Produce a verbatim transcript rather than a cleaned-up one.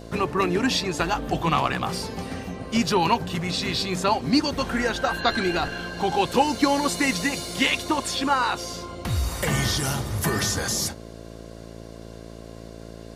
のプロによる審査が行われます。以上の厳しい審査を見事クリアしたに組がここ東京のステージで激突します。 Asia ブイエス